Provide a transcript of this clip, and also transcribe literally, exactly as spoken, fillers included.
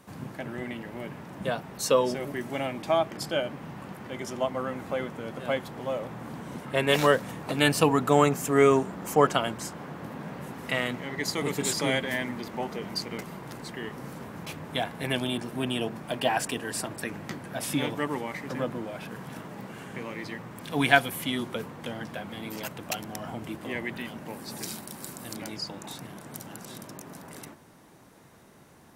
kind of ruining your wood. Yeah. So, so if we went on top instead, that gives us a lot more room to play with the, the yeah. pipes below. And then we're and then so we're going through four times. And yeah, we can still go through the side and just bolt it instead of screw. Yeah, and then we need we need a, a gasket or something, a seal, yeah, rubber washer, a rubber washer. Yeah. Be a lot easier. Oh, we have a few, but there aren't that many. We have to buy more. Home Depot. Yeah, we need bolts too. And we need bolts. Yeah.